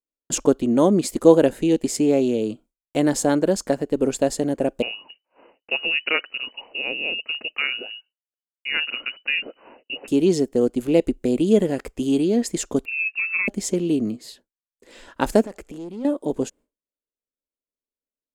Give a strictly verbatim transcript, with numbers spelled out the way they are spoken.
σκοτεινό μυστικό γραφείο της σι άι έι. Ένας άντρας κάθεται μπροστά σε ένα τραπέζι. Χειρίζεται ότι βλέπει περίεργα κτίρια στη σκοτεινή της σελήνης. Αυτά τα κτίρια, όπως